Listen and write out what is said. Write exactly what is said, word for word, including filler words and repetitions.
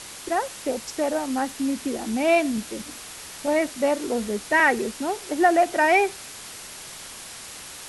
se observa más nítidamente. Puedes ver los detalles, ¿no? Es la letra E.